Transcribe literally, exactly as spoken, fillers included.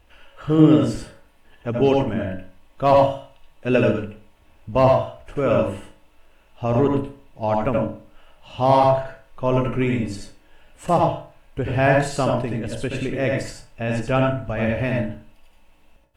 Hans, a boatman. Kah, eleven. Bah, twelve. Harud, autumn. Hak, collard greens. Fah, to hatch something, especially eggs, as done by a hen.